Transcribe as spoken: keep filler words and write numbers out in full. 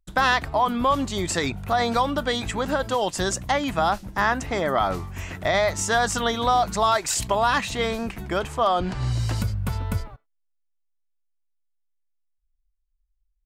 back on mum duty, playing on the beach with her daughters Ava and Hero. It certainly looked like splashing good fun.